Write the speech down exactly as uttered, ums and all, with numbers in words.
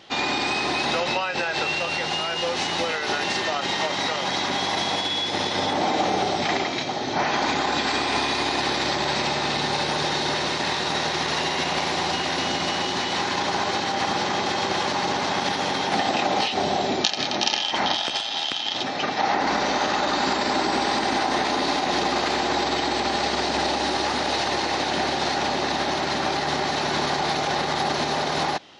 Don't mind that, the fucking high-low splitter in that spot fucked up.